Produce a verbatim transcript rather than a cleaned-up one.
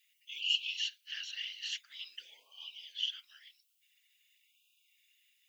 Ulysses has a screen door on his submarine.